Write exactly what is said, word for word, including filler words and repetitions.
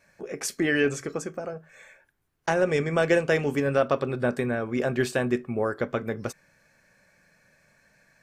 experience ko kasi parang, alam mo, may mga ganun tayong movie na napapanood natin na we understand it more kapag nagbasa